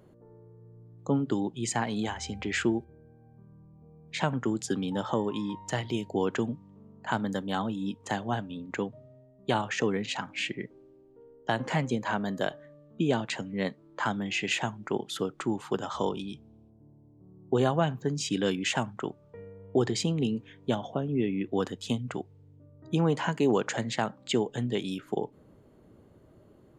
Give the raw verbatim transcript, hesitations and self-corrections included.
攻读以撒伊亚先知书。上主子民的后裔在列国中，他们的苗裔在万民中，要受人赏识。凡看见他们的，必要承认他们是上主所祝福的后裔。我要万分喜乐于上主，我的心灵要欢悦于我的天主，因为他给我穿上救恩的衣服。